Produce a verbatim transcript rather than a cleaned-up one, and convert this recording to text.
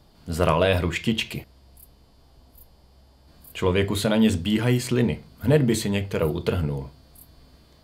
Zralé hruštičky. Člověku se na ně zbíhají sliny. Hned by si některou utrhnul.